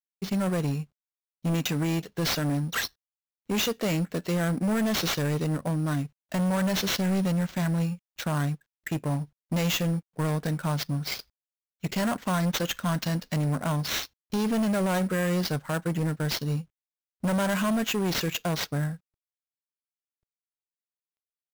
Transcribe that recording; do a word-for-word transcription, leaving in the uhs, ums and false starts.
everything already. You need to read the sermons. You should think that they are more necessary than your own life, and more necessary than your family, tribe, people, nation, world, and cosmos. You cannot find such content anywhere else, even in the libraries of Harvard University, no matter how much you research elsewhere.